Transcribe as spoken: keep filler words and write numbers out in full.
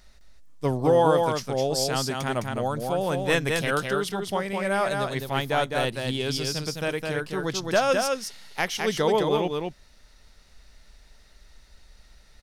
The roar, the roar of the trolls, trolls sounded, sounded kind of kind mournful, mournful and then, and the, then characters the characters were pointing it out, and then we, and then find, we find out that he is a sympathetic character, which, which does actually, actually go, go a little, little